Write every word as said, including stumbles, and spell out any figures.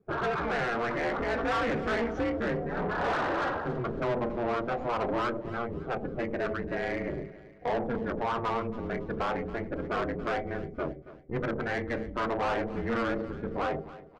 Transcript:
Man, like, I can't tell you, trade secret. This is a film before, that's a lot of work, you know, you just have to take it every day. It alters your hormones and makes your body think that it's already pregnant. So even if an egg gets fertilized, the uterus is just like,